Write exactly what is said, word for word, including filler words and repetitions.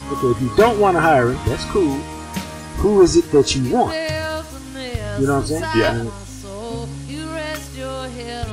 Okay, if you don't want to hire him, that's cool. Who is it that you want? You know what I'm saying? Yeah.